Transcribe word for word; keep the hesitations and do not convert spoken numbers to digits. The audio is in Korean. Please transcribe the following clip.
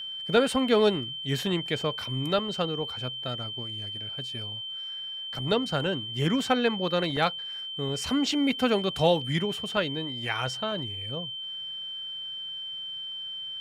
그 다음에 성경은 예수님께서 감람산으로 가셨다라고 이야기를 하지요. 감람산은 예루살렘보다는 약 삼십 미터 정도 더 위로 솟아있는 야산이에요.